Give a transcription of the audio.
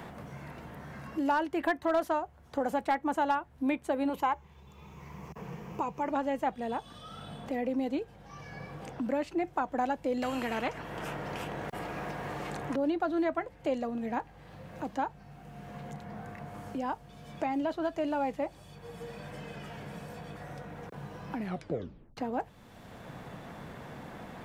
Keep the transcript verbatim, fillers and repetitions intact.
लाल तिखट थोडंसं, थोडासा चाट मसाला, मीठ चवीनुसार. पापड भाजायचं आपल्याला, त्यासाठी मी आधी ब्रशने पापडाला तेल लावून घेणार आहे. दोन्ही बाजूने आपण तेल लावून घेणार. आता या पॅनला सुद्धा तेल लावायचं आहे आणि त्यावर